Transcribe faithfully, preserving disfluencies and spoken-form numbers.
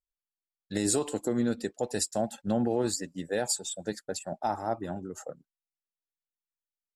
Les autres communautés protestantes, nombreuses et diverses, sont d'expression arabe et anglophone.